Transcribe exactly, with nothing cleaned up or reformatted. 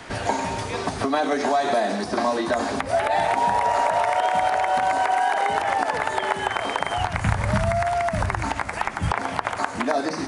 From Average White Band, Mister Molly Duncan. You know, this is